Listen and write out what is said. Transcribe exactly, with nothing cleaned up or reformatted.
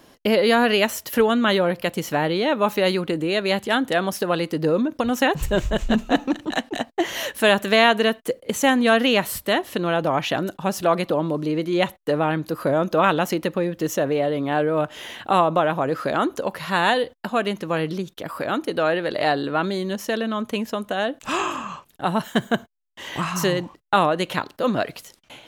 Jag har rest från Mallorca till Sverige. Varför jag gjorde det vet jag inte. Jag måste vara lite dum på något sätt. För att vädret, sen jag reste för några dagar sedan, har slagit om och blivit jättevarmt och skönt. Och alla sitter på uteserveringar och ja, bara har det skönt. Och här har det inte varit lika skönt. Idag är det väl elva minus eller någonting sånt där. Ja. Wow. Så ja, det är kallt och mörkt.